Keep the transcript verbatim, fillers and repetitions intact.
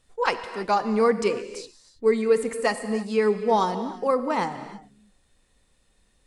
Quite forgotten your date. Were you a success in the year one or when?